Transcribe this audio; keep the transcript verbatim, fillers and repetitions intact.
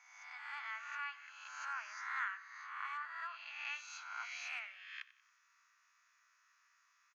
and when I'm trying to enjoy a snack, I have no intention of sharing.